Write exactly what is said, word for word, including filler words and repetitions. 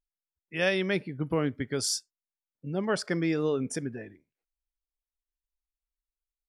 Yeah, you make a good point because numbers can be a little intimidating.